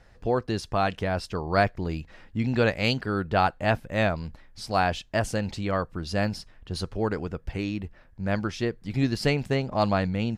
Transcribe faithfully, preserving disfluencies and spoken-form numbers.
support this podcast directly, you can go to anchor.fm slash SNTR Presents to support it with a paid membership. You can do the same thing on my main